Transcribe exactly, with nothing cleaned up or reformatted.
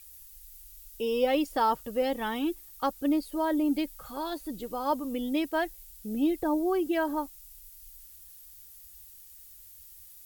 AI software राहें अपने सोआलें दे खास जवाब मिलने पर में टऊ होई गेआ हा।